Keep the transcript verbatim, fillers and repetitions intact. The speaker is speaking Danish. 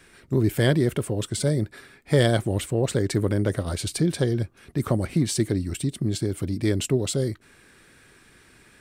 Nu er vi færdige efterforske sagen. Her er vores forslag til, hvordan der kan rejses tiltale. Det kommer helt sikkert i Justitsministeriet, fordi det er en stor sag.